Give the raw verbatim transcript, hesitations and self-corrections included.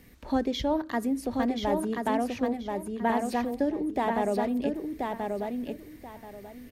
پادشاه از این سخن وزیر برآشفت و از رفتار او در برابر این